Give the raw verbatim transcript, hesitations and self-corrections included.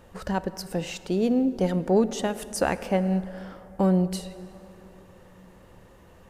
versucht habe zu verstehen, deren Botschaft zu erkennen und